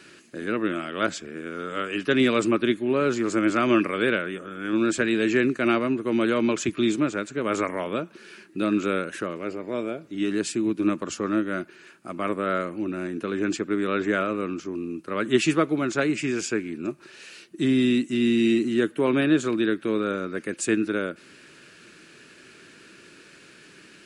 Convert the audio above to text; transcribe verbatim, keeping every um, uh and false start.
Era la primera classe. Ell tenia les matrícules i els altres anàvem enrere. Era una sèrie de gent que anàvem com allò amb el ciclisme, saps? Que vas a roda. Doncs això, vas a roda. I ell ha sigut una persona que, a part d'una intel·ligència privilegiada, doncs un treball... I així es va començar i així s'ha seguit, no? I, i, i actualment és el director d'aquest centre